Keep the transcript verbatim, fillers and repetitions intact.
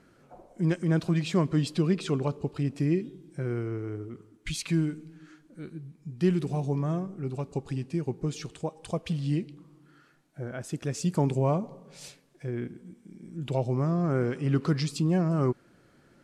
une, une introduction un peu historique sur le droit de propriété, euh, puisque euh, dès le droit romain, le droit de propriété repose sur trois, trois piliers euh, assez classiques en droit. Euh, le droit romain euh, et le code justinien, hein,